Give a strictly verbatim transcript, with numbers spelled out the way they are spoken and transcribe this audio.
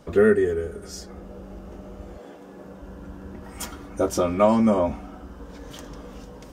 How dirty it is. That's a no-no.